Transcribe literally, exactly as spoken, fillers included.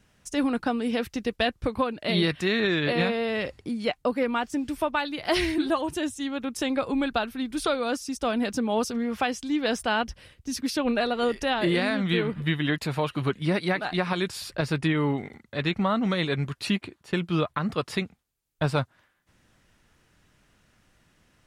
det, hun er kommet i heftig debat på grund af. Ja, det... Øh, ja. ja, okay, Martin, du får bare lige lov til at sige, hvad du tænker umiddelbart, fordi du så jo også historien her til morges, og vi var faktisk lige ved at starte diskussionen allerede der. Ja, vi, blev... vi vil jo ikke tage forskud på det. Jeg, jeg, jeg har lidt... Altså, det er jo... Er det ikke meget normalt, at en butik tilbyder andre ting? Altså...